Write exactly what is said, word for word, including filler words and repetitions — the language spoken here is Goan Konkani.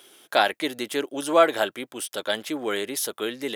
कारकिर्दीचेर उजवाड घालपी पुस्तकांची वळेरी सकयल दिल्या